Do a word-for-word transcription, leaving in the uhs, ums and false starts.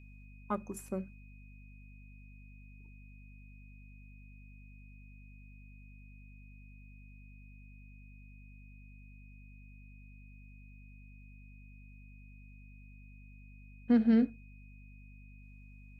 Haklısın. Hı hı.